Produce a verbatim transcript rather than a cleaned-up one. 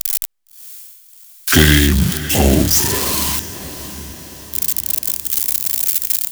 Game over.